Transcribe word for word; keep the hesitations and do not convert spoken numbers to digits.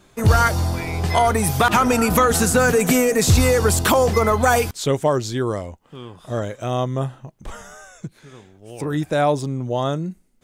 Rock. All these, how many verses of the year this year is Cole gonna write? So far, zero. Ugh. All right, um, three thousand one.